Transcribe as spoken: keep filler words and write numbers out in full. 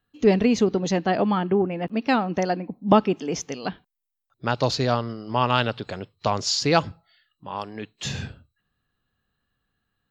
liittyen riisuutumiseen tai omaan duuniin, että mikä on teillä niin kuin bucket listillä? Mä tosiaan, mä oon aina tykännyt tanssia. Mä oon nyt